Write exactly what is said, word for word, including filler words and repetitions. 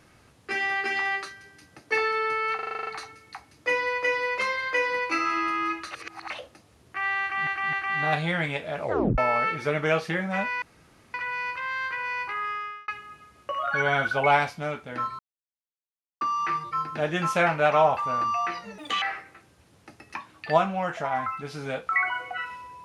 Not hearing it at all. Is anybody else hearing that? That was the last note there. That didn't sound that off then. One more try. This is it.